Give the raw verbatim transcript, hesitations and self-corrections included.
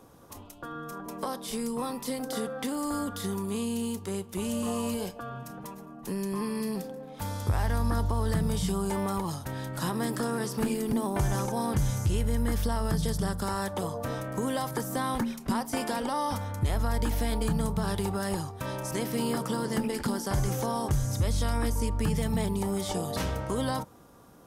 What you wanting to do to me, baby? Mm. Ride on my boat, let me show you my world. Come and caress me, you know what I want. Giving me flowers just like I adore. Pull off the sound, party galore. Never defending nobody but you. Sniffing your clothing because I default. Special recipe, the menu is yours. Pull up.